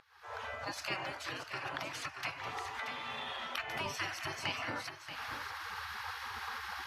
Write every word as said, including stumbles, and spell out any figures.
इसके अंदर चलते हम देख सकते हैं कितनी सहजता से